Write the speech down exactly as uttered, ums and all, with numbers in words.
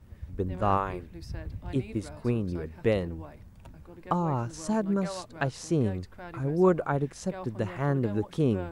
been thine, if this queen you had been. Ah, sad must I seem, I would I'd accepted the hand of the king,